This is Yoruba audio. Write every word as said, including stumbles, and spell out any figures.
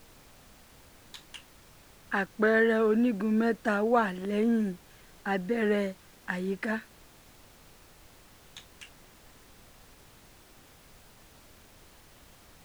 Àpẹẹrẹ onígun mẹ́ta wà lẹ́yìn abẹ́rẹ́ àyíká.